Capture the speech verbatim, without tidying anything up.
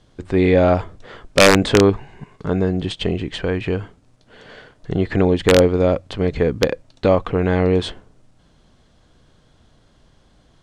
with the uh, burn tool, and then just change the exposure. And you can always go over that to make it a bit darker in areas.